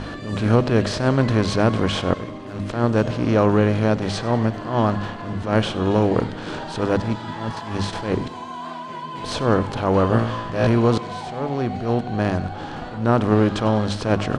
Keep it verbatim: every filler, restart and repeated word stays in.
Don Quixote examined his adversary and found that he already had his helmet on and visor lowered, so that he could not see his face. He observed, however, that he was a sturdily built man, but not very tall in stature.